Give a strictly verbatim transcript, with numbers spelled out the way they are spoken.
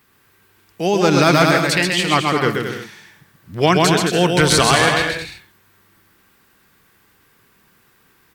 All the love and attention I could have wanted or desired.